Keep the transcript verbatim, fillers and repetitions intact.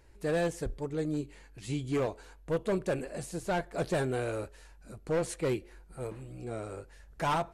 které se podle ní řídilo. Potom ten, ten polský káp